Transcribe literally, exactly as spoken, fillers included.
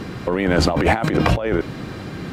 arenas, and I'll be happy to play the